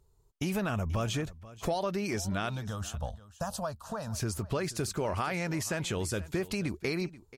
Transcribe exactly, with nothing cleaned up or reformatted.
Even on a budget, quality is non-negotiable. That's why Quince is the place to score high-end essentials at fifty to eighty